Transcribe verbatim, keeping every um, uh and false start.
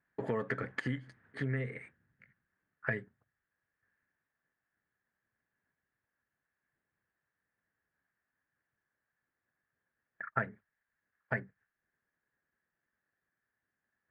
ところっていうか、き、決め、はい。はい。はい。